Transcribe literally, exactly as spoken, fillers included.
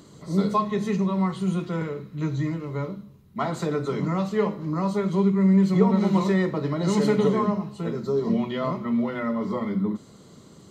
Unë fatkeqësisht nuk kam arsyet e leximit nuk edhe. Ma e se e lexoj. Në rast jo, në rast se zoti kryeminist nuk e lexoj. Jo, mos e jep atë, më lexoj. Unë jam në muajin e Ramazanit.